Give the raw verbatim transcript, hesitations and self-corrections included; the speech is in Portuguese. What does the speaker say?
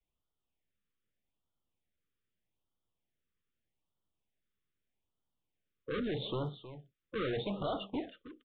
Olha só. Olha, essa prática.